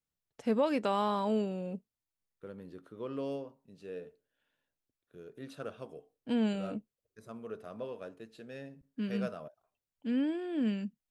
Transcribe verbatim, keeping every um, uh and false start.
대박이다. 어. 그러면 이제 그걸로 이제 그 일 차를 하고 그다음 음, 해산물을 다 먹어갈 때쯤에 회가 음, 나와요. 음.